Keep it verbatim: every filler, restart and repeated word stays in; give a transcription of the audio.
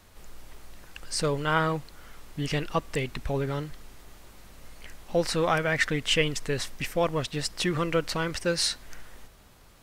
So now we can update the polygon. Also, I've actually changed this. Before it was just two hundred times this,